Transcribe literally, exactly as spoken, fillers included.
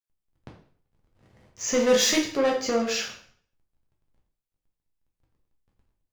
Совершить платеж.